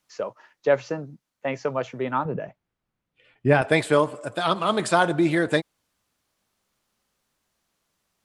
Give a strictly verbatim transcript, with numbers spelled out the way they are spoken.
So Jefferson, thanks so much for being on today. Yeah, thanks, Phil. I'm, I'm excited to be here. Thank